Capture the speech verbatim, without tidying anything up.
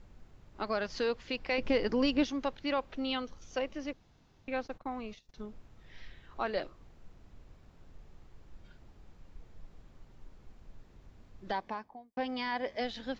Agora sou eu que fiquei, que ligas-me para pedir opinião de receitas e curiosa com isto. Olha, dá para acompanhar as